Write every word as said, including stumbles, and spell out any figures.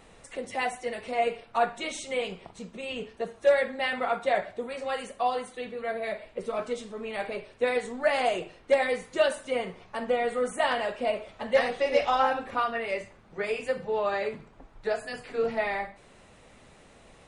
contestant, okay, auditioning to be the third member of Derek. The reason why these all these three people are here is to audition for me now, okay? There's Ray, there's Dustin, and there's Rosanna, okay? And the thing they all have in common is Ray's a boy, Dustin has cool hair,